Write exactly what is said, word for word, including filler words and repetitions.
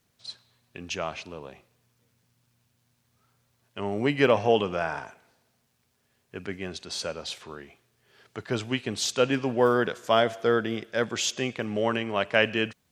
in Josh Lilly. And when we get a hold of that, it begins to set us free. Because we can study the Word at five thirty every stinking morning like I did